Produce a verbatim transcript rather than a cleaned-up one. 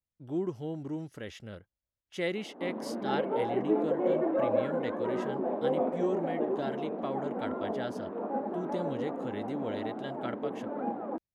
Good home room freshener, CherishX star LED curtain premium decoration आनी Puremate garlic powder काडपाचे आसात, तूं ते म्हजे खरेदी वळेरेंतल्यान काडपाक शकता?